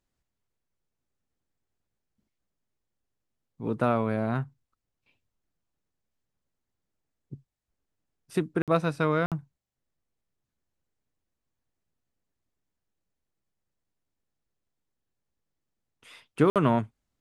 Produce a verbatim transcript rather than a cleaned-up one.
Puta weá. Siempre pasa esa weá. Yo no.